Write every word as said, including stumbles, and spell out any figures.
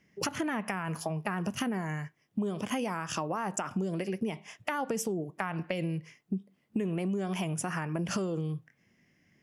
พัฒนาการของการพัฒนาเมืองพัทยาค่ะว่าจากเมืองเล็กๆเนี่ยก้าวไปสู่การเป็นหนึ่งในเมืองแห่งสถานบันเทิง